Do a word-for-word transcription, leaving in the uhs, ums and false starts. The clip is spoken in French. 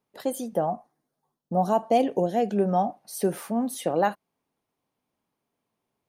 Président, mon rappel au règlement se fonde sur l'article